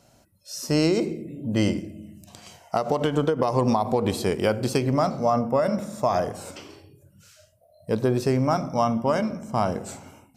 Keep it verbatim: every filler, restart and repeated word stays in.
C D আপতেটোতে বাহুৰ মাপ দিছে ইয়াত দিছে কিমান one point five ইয়াতে দিছে কিমান one point five